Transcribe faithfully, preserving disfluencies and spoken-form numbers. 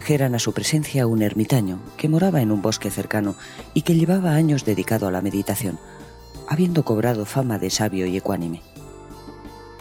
Trajeran a su presencia un ermitaño que moraba en un bosque cercano y que llevaba años dedicado a la meditación, habiendo cobrado fama de sabio y ecuánime.